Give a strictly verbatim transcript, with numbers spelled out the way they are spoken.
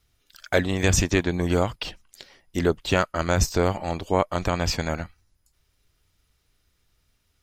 À l'université de New York, il obtient un master en droit international.